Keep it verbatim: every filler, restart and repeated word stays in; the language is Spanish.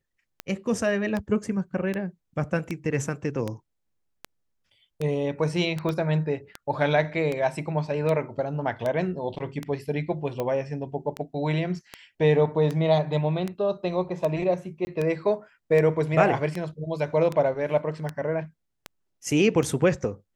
Es cosa de ver las próximas carreras, bastante interesante todo. Eh, pues sí, justamente, ojalá que así como se ha ido recuperando McLaren, otro equipo histórico, pues lo vaya haciendo poco a poco Williams, pero pues mira, de momento tengo que salir, así que te dejo, pero pues mira, a Vale, ver si nos ponemos de acuerdo para ver la próxima carrera. sí, por supuesto.